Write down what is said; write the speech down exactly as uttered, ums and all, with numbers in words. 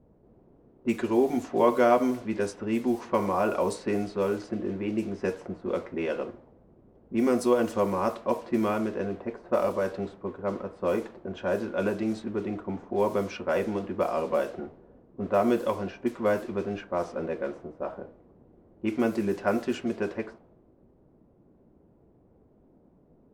Die groben Vorgaben, wie das Drehbuch formal aussehen soll, sind in wenigen Sätzen zu erklären. Wie man so ein Format optimal mit einem Textverarbeitungsprogramm erzeugt, entscheidet allerdings über den Komfort beim Schreiben und Überarbeiten und damit auch ein Stück weit über den Spaß an der ganzen Sache. Geht man dilettantisch mit der Text